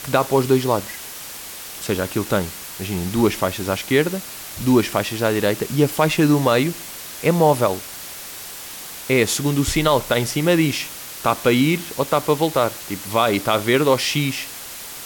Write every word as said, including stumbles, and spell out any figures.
que dá para os dois lados. Ou seja, aquilo tem, imaginem, duas faixas à esquerda, duas faixas à direita, e a faixa do meio é móvel. É, segundo o sinal que está em cima diz, está para ir ou está para voltar. Tipo, vai, está verde ou X.